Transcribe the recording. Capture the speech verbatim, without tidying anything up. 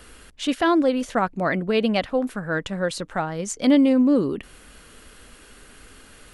She found Lady Throckmorton waiting at home for her to her surprise, in a new mood.